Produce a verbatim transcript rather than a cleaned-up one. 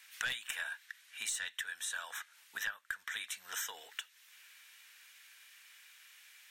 "Baker," he said to himself, without completing the thought.